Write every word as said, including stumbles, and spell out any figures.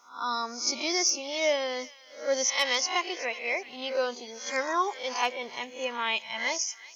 Um, to do this, you need to, for this M S package right here, you need to go into the terminal and type in npmi ms